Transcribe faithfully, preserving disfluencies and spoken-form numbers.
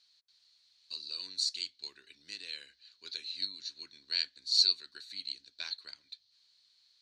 A lone skateboarder in midair with a huge wooden ramp and silver graffiti in the background.